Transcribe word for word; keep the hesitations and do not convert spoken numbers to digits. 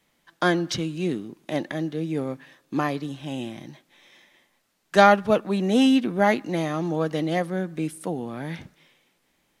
unto you and under your mighty hand. God, what we need right now more than ever before